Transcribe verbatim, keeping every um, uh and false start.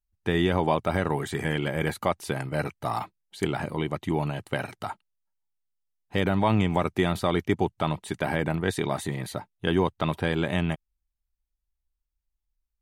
ettei Jehovalta heruisi heille edes katseen vertaa, sillä he olivat juoneet verta. Heidän vanginvartijansa oli tiputtanut sitä heidän vesilasiinsa ja juottanut heille ennen